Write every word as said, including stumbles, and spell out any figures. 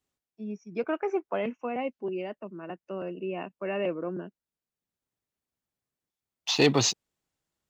Y sí, yo creo que si por él fuera y pudiera, tomara todo el día, fuera de broma. Sí, pues